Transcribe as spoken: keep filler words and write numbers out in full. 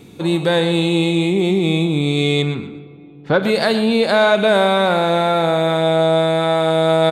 فبأي آلاء